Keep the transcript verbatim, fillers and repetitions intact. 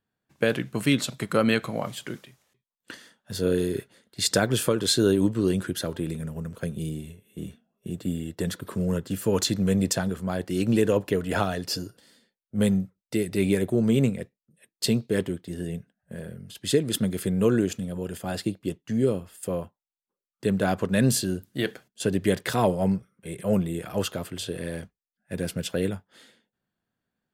bæredygtig profil, som kan gøre mere konkurrencedygtig. Altså de stakkels folk, der sidder i udbud- og indkøbsafdelingerne rundt omkring i, i, i de danske kommuner, de får tit en venlig tanke for mig. Det er ikke en let opgave, de har altid. Men det, det giver da god mening at, at tænke bæredygtighed ind. Specielt hvis man kan finde nulløsninger, hvor det faktisk ikke bliver dyrere for dem, der er på den anden side. Yep. Så det bliver et krav om ordentlig afskaffelse af, af deres materialer.